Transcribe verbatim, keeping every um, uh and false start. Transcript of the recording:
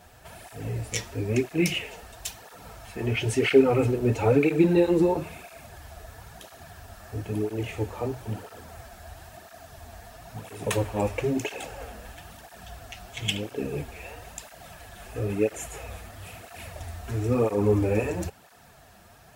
Sehr beweglich. Wenigstens hier schön alles mit Metallgewinde und so. Und dann nur nicht vor Kanten. Was es aber gerade tut. So, jetzt. So, Moment.